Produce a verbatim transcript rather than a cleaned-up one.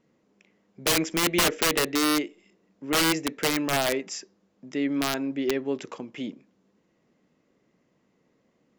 Banks may be afraid that they raise the prime rates, they might be able to compete.